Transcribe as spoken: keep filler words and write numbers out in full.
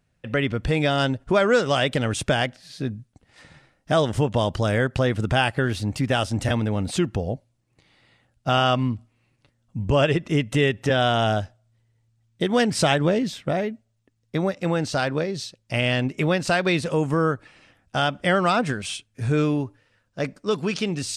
Brady Papingon, who I really like and I respect. He's a hell of a football player. Played for the Packers in two thousand ten when they won the Super Bowl. Um, but it it did uh, it went sideways, right? It went it went sideways, and it went sideways over uh, Aaron Rodgers, who, like, look, we can dis-